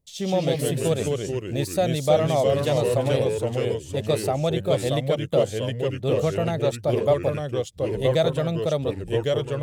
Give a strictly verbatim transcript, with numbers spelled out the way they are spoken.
ପଶ୍ଚିମ ମେକ୍ସିକୋରେ ନିଶା ନିବାରଣ ଅଭିଯାନ ସମୟରେ ଏକ ସାମରିକ ହେଲିକପ୍ଟର ଦୁର୍ଘଟଣାଗ୍ରସ୍ତ ହେବା ପରେ ଏଗାର ଜଣଙ୍କର ମୃତ୍ୟୁ